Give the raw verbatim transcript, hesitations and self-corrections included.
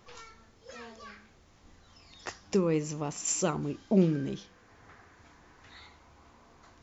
кто из вас самый умный